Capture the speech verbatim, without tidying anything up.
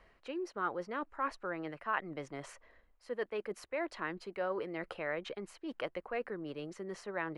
James Mott was now prospering in the cotton business, so that they could spare time to go in their carriage and speak at the Quaker meetings in the surrounding